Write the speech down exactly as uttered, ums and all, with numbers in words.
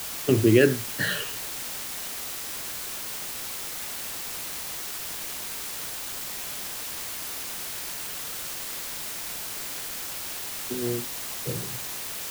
بجد. مم.